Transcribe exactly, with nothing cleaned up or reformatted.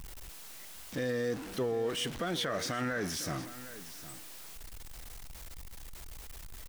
えー、っと出版社はサンライズさん。